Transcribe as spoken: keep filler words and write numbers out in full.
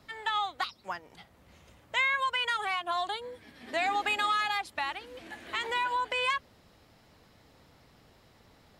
handle that one. There will be no hand-holding, there will be no eyelash batting, and there will be